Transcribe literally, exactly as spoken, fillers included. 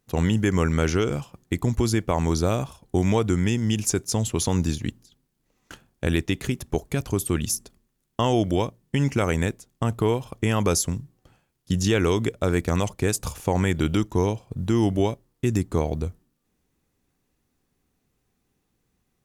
en mi bémol majeur et composée par Mozart au mois de mai mille sept cent soixante-dix-huit. Elle est écrite pour quatre solistes, un hautbois, une clarinette, un cor et un basson, qui dialoguent avec un orchestre formé de deux corps, deux hautbois et des cordes.